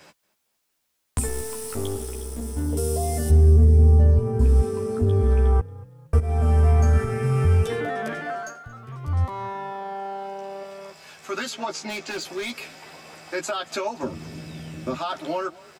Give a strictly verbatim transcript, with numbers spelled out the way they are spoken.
For this What's Neat this week, it's October. The hot, warm